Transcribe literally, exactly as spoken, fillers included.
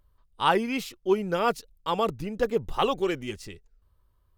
Irish ওই নাচ আমার দিনটাকে ভালো করে দিয়েছে।